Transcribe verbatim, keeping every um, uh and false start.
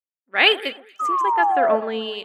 Right? It seems like that's their only